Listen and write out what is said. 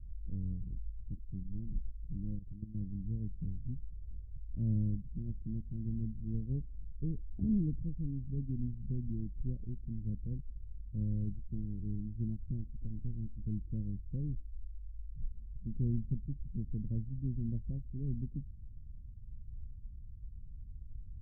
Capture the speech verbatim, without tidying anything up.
euh, effectivement, donc je tenais quand même à vous le dire au cas où. Euh, on va se mettre en deux mode zéro. Et le prochain Lisbug est Lisbug trois O comme j'appelle. Euh, du coup, euh, je vais marquer entre parenthèses hein, qu'on peut le faire euh, seul. Donc, euh, une fois de plus, il faudra juste deux zones de retard. Celui-là est beaucoup